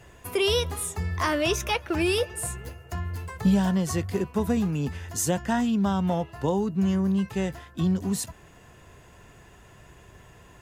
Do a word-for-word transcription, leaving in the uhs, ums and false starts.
Stric, a vieš, как víc? Janezek, povej mi, zakaj imamo poldnevnike in usp...